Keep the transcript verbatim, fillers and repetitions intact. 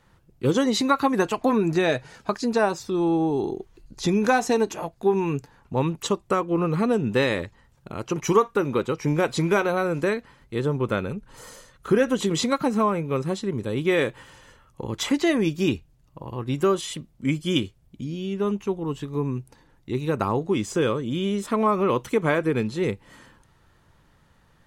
여전히 심각합니다. 조금 이제 확진자 수 증가세는 조금 멈췄다고는 하는데 아, 좀 줄었던 거죠. 증가, 증가는 하는데 예전보다는. 그래도 지금 심각한 상황인 건 사실입니다. 이게 어, 체제 위기, 어, 리더십 위기 이런 쪽으로 지금 얘기가 나오고 있어요. 이 상황을 어떻게 봐야 되는지